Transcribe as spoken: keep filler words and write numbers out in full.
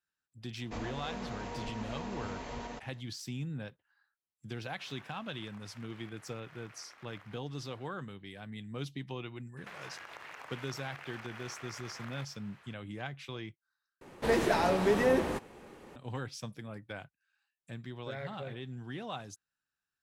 did you realize, or did you know, or had you seen that there's actually comedy in this movie that's a that's like billed as a horror movie? I mean, most people wouldn't realize, but this actor did this, this, this, and this, and you know, he actually, or something like that, and people were like, exactly. "Huh, I didn't realize."